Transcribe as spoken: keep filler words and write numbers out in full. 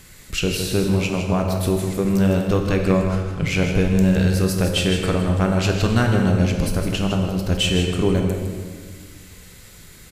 przez możnowładców do tego, żeby zostać koronowana, że to na nią należy postawić, że ona ma zostać królem.